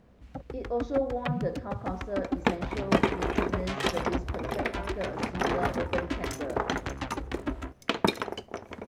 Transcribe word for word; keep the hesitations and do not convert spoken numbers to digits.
It also won the Town Council Essential Maintenance Service project after a similar urban tender.